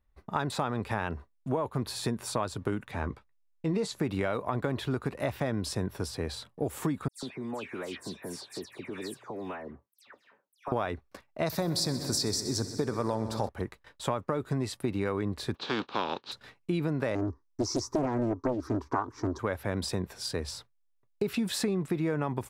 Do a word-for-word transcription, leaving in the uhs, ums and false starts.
I'm Simon Can. Welcome to Synthesizer Bootcamp. In this video, I'm going to look at F M synthesis, or frequency modulation synthesis to give it its full name. By the way, F M synthesis is a bit of a long topic, so I've broken this video into two parts. Even then, this is still only a brief introduction to F M synthesis. If you've seen video number